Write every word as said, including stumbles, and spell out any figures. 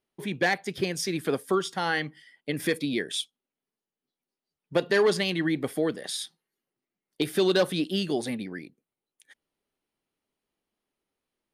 trophy back to Kansas City for the first time in fifty years. But there was an Andy Reid before this, a Philadelphia Eagles Andy Reid.